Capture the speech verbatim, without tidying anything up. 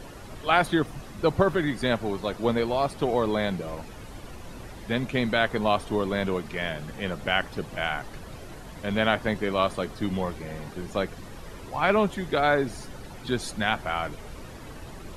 last year, the perfect example was like when they lost to Orlando, then came back and lost to Orlando again in a back-to-back. And then I think they lost like two more games. It's like, why don't you guys just snap out of it?